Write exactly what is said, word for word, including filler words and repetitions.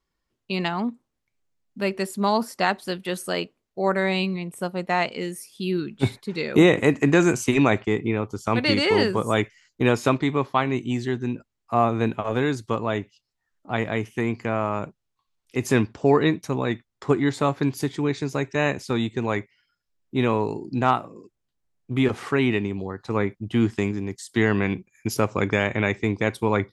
you know? Like the small steps of just like ordering and stuff like that is huge to do. Yeah, it, it doesn't seem like it, you know, to some But it people, but is. like, you know, some people find it easier than uh than others, but like I I think uh it's important to like put yourself in situations like that so you can like, you know, not be afraid anymore to like do things and experiment and stuff like that. And I think that's what like